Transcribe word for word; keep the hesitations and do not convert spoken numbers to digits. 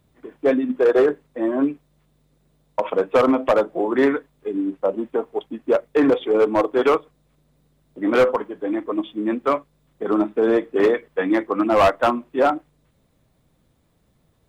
especial interés en ofrecerme para cubrir el servicio de justicia en la ciudad de Morteros, primero porque tenía conocimiento que era una sede que venía con una vacancia